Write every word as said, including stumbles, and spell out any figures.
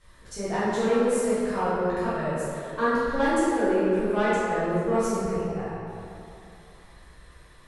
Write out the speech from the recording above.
and joined the stiff cardboard cupboards and plentifully provided them with blotting paper.